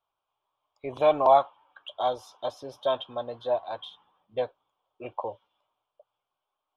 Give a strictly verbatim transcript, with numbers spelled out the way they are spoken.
He then worked as assistant manager at Derco.